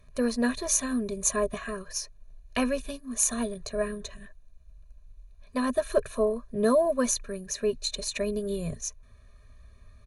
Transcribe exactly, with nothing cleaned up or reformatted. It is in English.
There was not a sound inside the house. Everything was silent around her. Neither footfall nor whisperings reached her straining ears.